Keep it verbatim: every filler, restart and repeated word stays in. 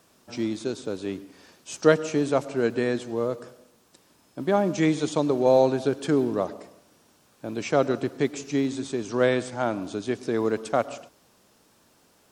Jesus as he stretches after a day's work. And behind Jesus on the wall is a tool rack, and the shadow depicts Jesus' raised hands as if they were attached